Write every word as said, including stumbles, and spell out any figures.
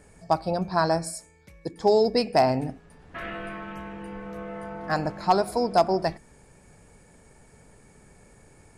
Buckingham Palace, the tall Big Ben, and the colourful double-decker